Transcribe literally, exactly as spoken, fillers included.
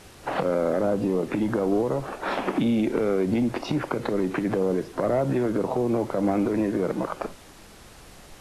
радиопереговоров и э, директив, которые передавались по радио Верховного командования Вермахта.